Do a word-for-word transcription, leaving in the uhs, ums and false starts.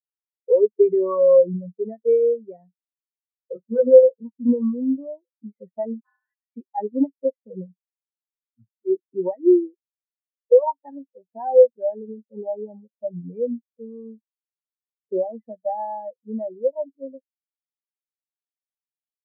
Hoy, pero imagínate ya, ocurre un fin del mundo y se salen sí, algunas personas. Sí, igual todo está destrozado, probablemente no haya mucho alimento, se va a desatar una guerra entre los